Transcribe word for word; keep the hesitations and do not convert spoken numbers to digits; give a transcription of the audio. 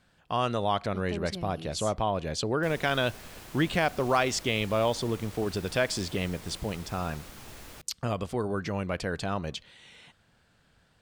on the Locked On Razorbacks podcast. Yes. So I apologize. So we're going to kind of recap the Rice game, but also looking forward to the Texas game at this point in time uh, before we're joined by Tara Talmadge.